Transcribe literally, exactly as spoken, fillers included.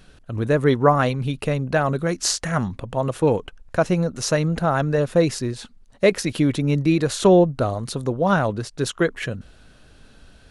and with every rhyme he came down a great stamp upon a foot, cutting at the same time their faces, executing indeed a sword dance of the wildest description.